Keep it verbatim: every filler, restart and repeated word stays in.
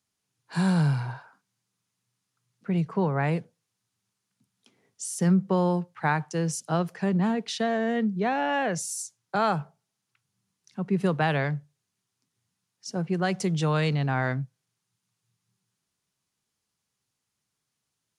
Pretty cool, right? Simple practice of connection. Yes. Oh, hope you feel better. So if you'd like to join in our